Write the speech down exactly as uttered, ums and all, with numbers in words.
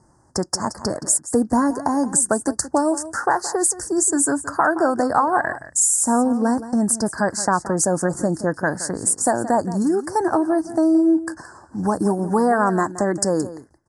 Detectives, they bag eggs like the twelve precious pieces of cargo they are. So let Instacart shoppers overthink your groceries so that you can overthink what you'll wear on that third date.